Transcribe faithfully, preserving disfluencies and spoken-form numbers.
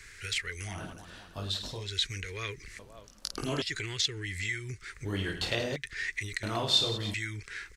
That's right one. I'll just close this window out. Notice you can also review where you're tagged, and you can also review